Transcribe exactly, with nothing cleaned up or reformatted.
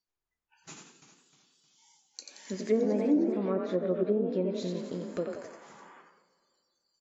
Сбер, найди информацию об игре Genshin Impact.